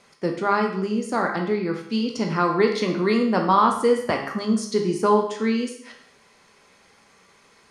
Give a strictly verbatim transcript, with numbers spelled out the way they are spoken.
The dried leaves are under your feet, and how rich and green the moss is that clings to these old trees.